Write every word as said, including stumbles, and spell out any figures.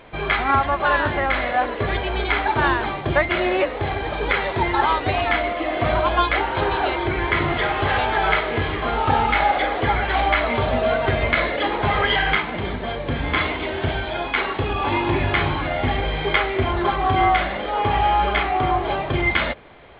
Ang haba pala ng sayo nila. thirty minutes pa. thirty minutes? Oo, may. Baka pang fifty minutes.